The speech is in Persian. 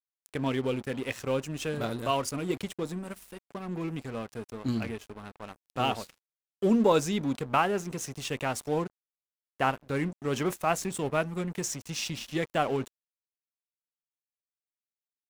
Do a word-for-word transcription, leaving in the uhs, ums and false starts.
که ماریو بالوتلی اخراج میشه بله. و آرسنال یکیچ بازی میره فکر کنم گل میکل آرتتا اگه اشتباه نکنم. به هر حال اون بازی بود که بعد از اینکه سیتی شکست خورد در داریم راجع به فصلی صحبت میکنیم که سیتی شش یک در اولد